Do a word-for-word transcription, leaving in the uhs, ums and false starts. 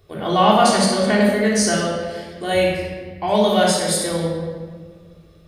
When a lot of us are still trying to figure this out, like all of us are still